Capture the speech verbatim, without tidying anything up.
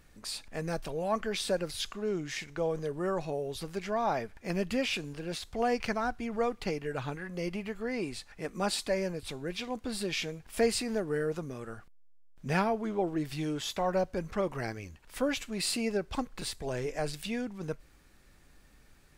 and that the longer set of screws should go in the rear holes of the drive. In addition, the display cannot be rotated one hundred eighty degrees. It must stay in its original position facing the rear of the motor. Now we will review startup and programming. First, we see the pump display as viewed when the